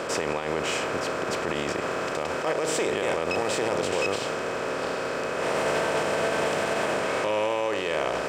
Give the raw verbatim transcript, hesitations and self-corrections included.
same language, it's, it's pretty easy. So, all right, let's see it. Yeah, yeah. I want to see how this works. Oh, yeah.